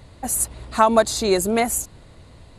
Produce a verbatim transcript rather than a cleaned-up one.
how much she is missed.